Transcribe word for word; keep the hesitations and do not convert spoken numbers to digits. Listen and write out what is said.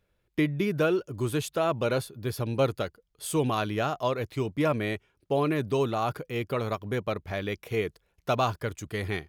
ٹڈی دل گذشتہ برس دسمبر تک صومالیہ اور ایتھوپیا میں پونے دو لاکھ ایکڑ رقبے پر پھیلے کھیت تباہ کر چکے ہیں۔